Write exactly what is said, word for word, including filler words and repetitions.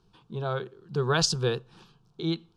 you know, the rest of it, it